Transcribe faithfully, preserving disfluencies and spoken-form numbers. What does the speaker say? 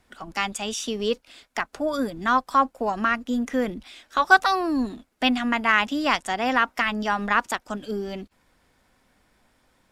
ของการใช้ชีวิตกับผู้อื่นนอกครอบครัวมากยิ่งขึ้นเขาก็ต้องเป็นธรรมดาที่อยากจะได้รับการยอมรับจากคนอื่น